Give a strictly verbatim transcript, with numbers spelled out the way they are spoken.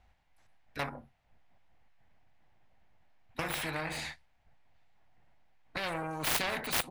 Tá bom. Pontos finais. É, o certo